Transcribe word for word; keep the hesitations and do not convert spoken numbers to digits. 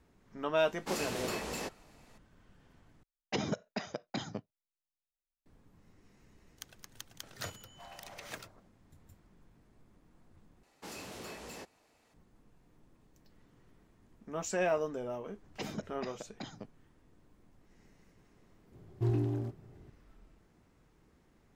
No me da tiempo ni a leer. No sé a dónde he dado, ¿eh? No lo sé.